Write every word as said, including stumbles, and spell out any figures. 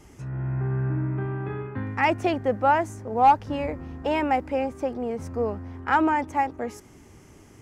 I take the bus, walk here, and my parents take me to school. I'm on time for